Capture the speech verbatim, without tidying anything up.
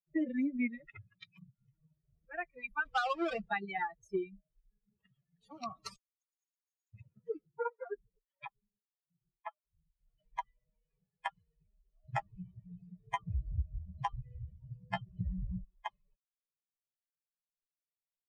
Terribile. Guarda che mi fa paura i pagliacci. Oh.